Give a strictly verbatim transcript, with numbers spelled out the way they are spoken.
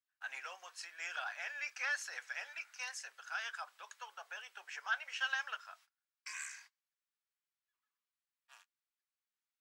אני לא מוציא לירה, אין לי כסף, אין לי כסף, בחייך, דוקטור, דבר איתו, בשביל מה אני משלם לך?